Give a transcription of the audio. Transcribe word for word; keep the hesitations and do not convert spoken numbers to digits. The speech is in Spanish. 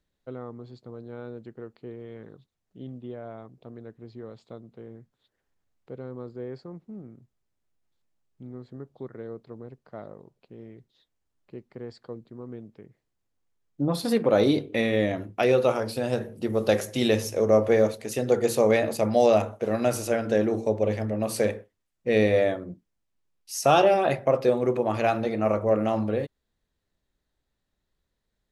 Hablábamos esta mañana, yo creo que India también ha crecido bastante, pero además de eso, hmm, no se me ocurre otro mercado que, que crezca últimamente. No sé si por ahí eh, hay otras acciones de tipo textiles europeos que siento que eso ven, o sea, moda, pero no necesariamente de lujo, por ejemplo, no sé. Eh, Zara es parte de un grupo más grande que no recuerdo el nombre.